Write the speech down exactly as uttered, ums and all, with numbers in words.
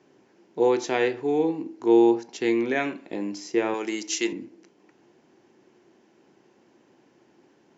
Oh Chai Hoo Goh Cheng Liang and Siow Lee Chin